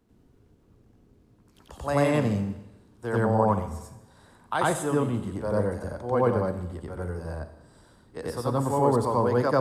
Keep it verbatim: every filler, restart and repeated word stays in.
planning their mornings. I still need to get better at that. Boy, do I need to get better at that. So number four was called Wake Up